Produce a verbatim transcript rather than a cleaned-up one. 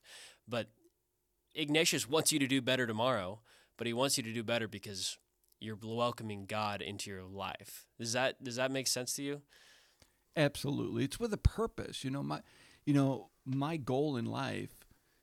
But Ignatius wants you to do better tomorrow, but he wants you to do better because you're welcoming God into your life. Does that does that make sense to you? Absolutely. It's with a purpose. You know, my you know, my goal in life